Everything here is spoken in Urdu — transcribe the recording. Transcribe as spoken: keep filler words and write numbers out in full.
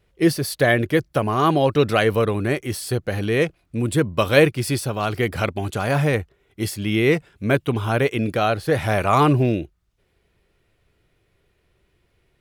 اس اسٹینڈ کے تمام آٹو ڈرائیوروں نے اس سے پہلے مجھے بغیر کسی سوال کے گھر پہنچایا ہے، اس لیے میں تمہارے انکار سے حیران ہوں!